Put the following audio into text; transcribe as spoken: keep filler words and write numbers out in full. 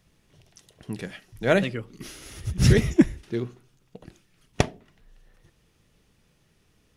Okay. You ready? Thank you. Three, two, one.